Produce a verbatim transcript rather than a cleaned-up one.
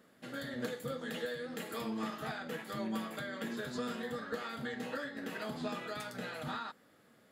Man, they put me down, call my pipe, and call my bell. He said, son, you're going to drive me to drinking if you don't stop driving that high.